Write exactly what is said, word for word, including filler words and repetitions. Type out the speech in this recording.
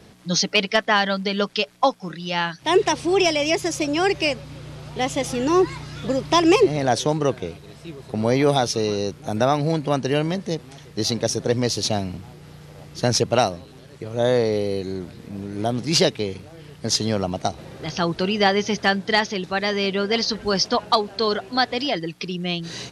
no se percataron de lo que ocurría. Tanta furia le dio a ese señor que la asesinó brutalmente. Es el asombro que, como ellos hace, andaban juntos anteriormente, dicen que hace tres meses se han, se han separado. Y ahora el, la noticia que el señor la ha matado. Las autoridades están tras el paradero del supuesto autor material del crimen.